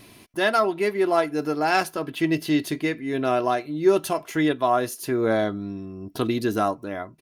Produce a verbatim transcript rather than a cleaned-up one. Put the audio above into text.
then I will give you like the, the last opportunity to give you know like your top three advice to um to leaders out there.